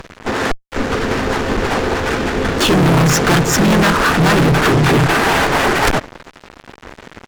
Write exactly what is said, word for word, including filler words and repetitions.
Кино о спортсменах на ютубе.